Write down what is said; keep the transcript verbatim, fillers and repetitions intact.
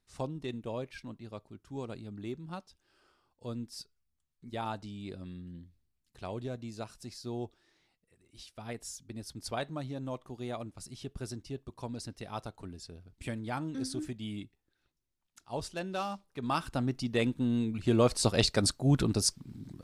von den Deutschen und ihrer Kultur oder ihrem Leben hat. Und ja, die ähm, Claudia, die sagt sich so, ich war jetzt, bin jetzt zum zweiten Mal hier in Nordkorea und was ich hier präsentiert bekomme, ist eine Theaterkulisse. Pjöngjang mhm. ist so für die Ausländer gemacht, damit die denken, hier läuft es doch echt ganz gut und das